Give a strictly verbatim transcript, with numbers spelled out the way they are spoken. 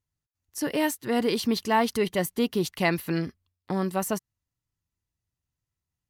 Zuerst werde ich mich gleich durch das Dickicht kämpfen. Und was hast